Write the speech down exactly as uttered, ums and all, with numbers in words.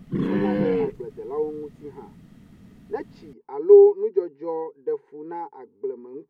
agbledelawo ŋuti hã. Ne tsi alo nudzɔdzɔ ɖe fu na agblemeŋku